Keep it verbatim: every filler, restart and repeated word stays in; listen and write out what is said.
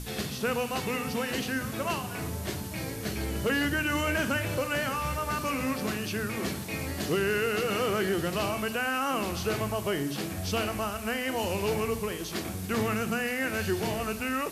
Step on my blue suede shoe, come on now. You can do anything but lay on my blue suede shoe. Well, you can knock me down, step on my face, sign my name all over the place. Do anything that you want to do.